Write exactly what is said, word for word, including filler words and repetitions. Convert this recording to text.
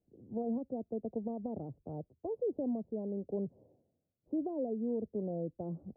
voi hakea töitä kuin vaan varastaa. Että tosi semmoisia niin kuin syvälle juurtuneita